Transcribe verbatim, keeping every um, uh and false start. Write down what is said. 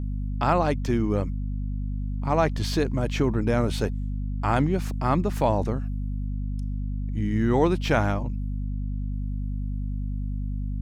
I like to, um, I like to sit my children down and say, I'm your, I'm the father, you're the child.